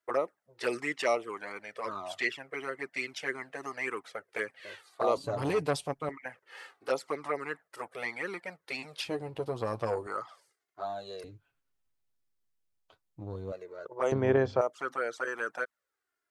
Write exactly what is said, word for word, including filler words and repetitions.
थोड़ा जल्दी चार्ज हो जाए, नहीं तो आप हाँ। स्टेशन पे जाके तीन छह घंटे तो नहीं रुक सकते। मतलब भले दस पंद्रह मिनट दस पंद्रह मिनट रुक लेंगे, लेकिन तीन छह घंटे तो ज्यादा हो गया। हाँ यही वही वाली बात। भाई मेरे हिसाब से तो ऐसा ही रहता है।